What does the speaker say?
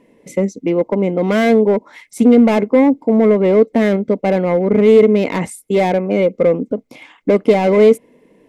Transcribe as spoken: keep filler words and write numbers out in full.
veces vivo comiendo mango. Sin embargo, como lo veo tanto, para no aburrirme, hastiarme de pronto, lo que hago es